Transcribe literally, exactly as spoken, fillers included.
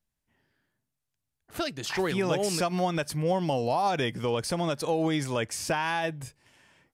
I feel like the story I feel alone like someone that's more melodic though, like someone that's always like sad,